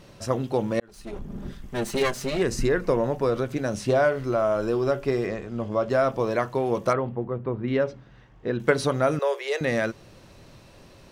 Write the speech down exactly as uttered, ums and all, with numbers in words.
a un comercio. Me decía, sí, es cierto, vamos a poder refinanciar la deuda que nos vaya a poder acogotar un poco estos días. El personal no viene al